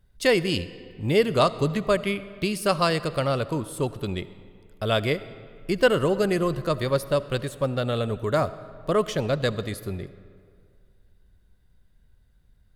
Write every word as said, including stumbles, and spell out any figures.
HIV నేరుగా కొద్దిపాటి T సహాయక కణాలకు సోకుతుంది, అలాగే ఇతర రోగనిరోధక వ్యవస్థ ప్రతిస్పందనలను కూడా పరోక్షంగా దెబ్బతీస్తుంది.